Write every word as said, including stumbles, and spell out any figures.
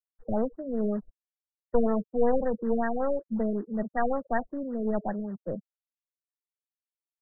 Estados Unidos, pero fue retirado del mercado casi inmediatamente.